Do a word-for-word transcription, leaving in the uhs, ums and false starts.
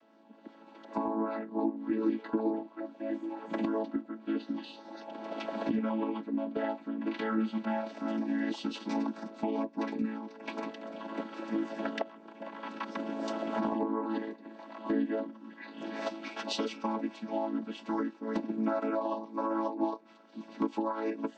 Alright, well, really cool. You're open for business. You know, look at my bathroom, but there is a bathroom here. It's just going to pull up right now. Alright, there you go. So that's probably too long of a story for you. Not at all, not at all. Well, before I